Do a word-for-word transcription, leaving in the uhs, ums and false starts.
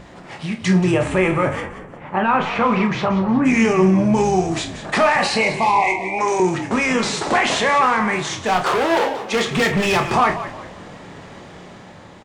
You do me a favor, and I'll show you some real moves. Classified moves. Real special army stuff. Cool. Just get me a part.